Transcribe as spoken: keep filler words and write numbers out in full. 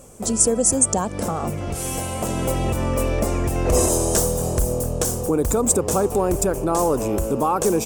g services dot com. When it comes to pipeline technology, the Bakken is